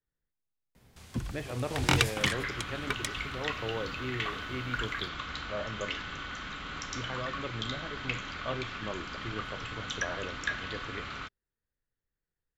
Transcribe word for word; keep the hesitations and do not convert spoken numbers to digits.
ماشي اندرهم. لو انت بتتكلم بالاسلوب دوت فهو ايه ايه دي دوت ده اندرهم. في حاجه اكبر منها اسمه ارسنال، مفيش غير تسعتاشر واحد في العالم عشان كده فريق.